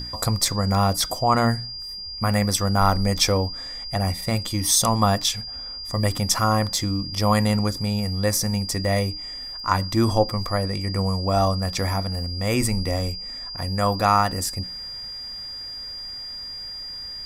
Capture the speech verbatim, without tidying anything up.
Welcome to Renaud's Corner. My name is Renaud Mitchell, and I thank you so much for making time to join in with me and listening today. I do hope and pray that you're doing well and that you're having an amazing day. I know God is con-